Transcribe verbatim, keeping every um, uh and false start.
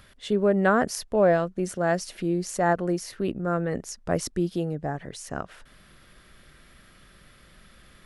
She would not spoil these last few sadly sweet moments by speaking about herself.